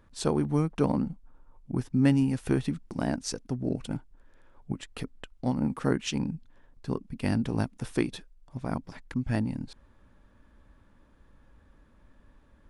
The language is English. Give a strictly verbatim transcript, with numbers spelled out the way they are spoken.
So we worked on, with many a furtive glance at the water, which kept on encroaching till it began to lap the feet of our black companions.